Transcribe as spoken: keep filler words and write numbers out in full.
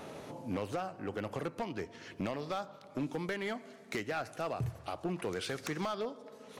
nos da lo que nos corresponde, no nos da un convenio que ya estaba a punto de ser firmado